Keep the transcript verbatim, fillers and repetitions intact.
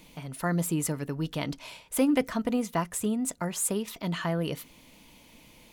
and pharmacies over the weekend, saying the company's vaccines are safe and highly effective.